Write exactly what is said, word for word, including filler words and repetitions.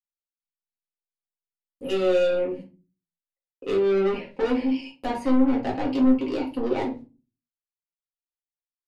Eh, eh, Después pasé una etapa en que no quería estudiar.